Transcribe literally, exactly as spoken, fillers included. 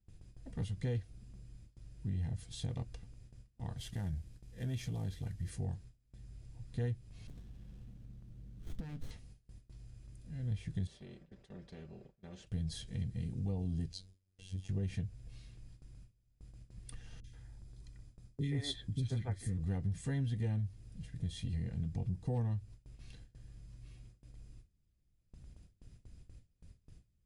I press OK. We have set up our scan initialized like before. OK. And as you can see, the turntable now spins in a well-lit situation. It's just like for grabbing frames again, as we can see here in the bottom corner.